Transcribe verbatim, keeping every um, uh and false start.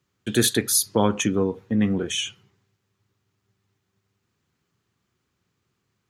Statistics Portugal in English.